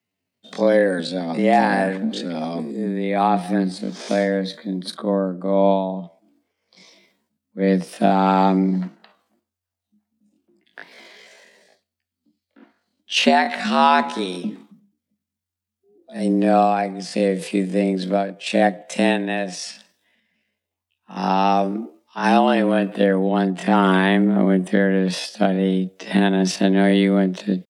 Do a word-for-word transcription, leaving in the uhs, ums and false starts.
players out yeah, there. So. The offensive players can score a goal with um, Czech hockey. I know I can say a few things about Czech tennis. Um, I only went there one time. I went there to study tennis. I know you went to